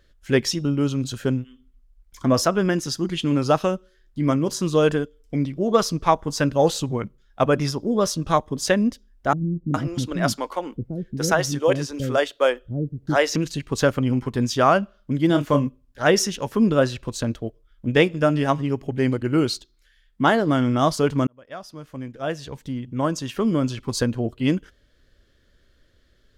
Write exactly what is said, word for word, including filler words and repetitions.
flexible Lösungen zu finden. Aber Supplements ist wirklich nur eine Sache, die man nutzen sollte, um die obersten paar Prozent rauszuholen. Aber diese obersten paar Prozent, dahin muss man erstmal kommen. Das heißt, die Leute sind vielleicht bei dreißig, fünfzig Prozent von ihrem Potenzial und gehen dann von dreißig auf fünfunddreißig Prozent hoch und denken dann, die haben ihre Probleme gelöst. Meiner Meinung nach sollte man aber erstmal von den dreißig auf die neunzig, fünfundneunzig Prozent hochgehen